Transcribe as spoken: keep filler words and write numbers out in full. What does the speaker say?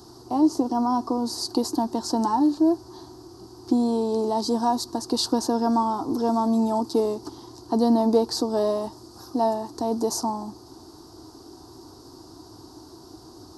Elle, c'est vraiment à cause que c'est un personnage, là. Puis la girafe, c'est parce que je trouvais ça vraiment, vraiment mignon qu'elle donne un bec sur euh, la tête de son...